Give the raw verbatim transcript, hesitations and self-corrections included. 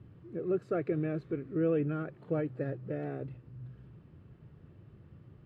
It looks like a mess, but really not quite that bad.